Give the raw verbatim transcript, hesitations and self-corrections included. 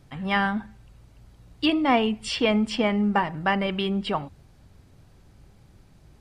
影，引来千千万万的民众。